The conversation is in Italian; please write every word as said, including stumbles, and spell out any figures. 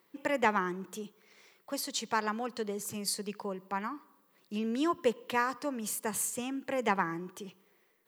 sempre davanti. Questo ci parla molto del senso di colpa, no? Il mio peccato mi sta sempre davanti.